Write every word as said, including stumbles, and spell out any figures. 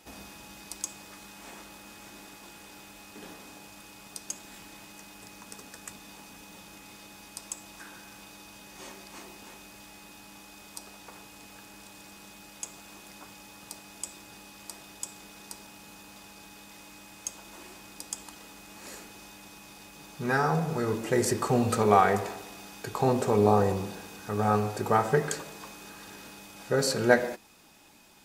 Now we will place a contour line, the contour line around the graphics. First select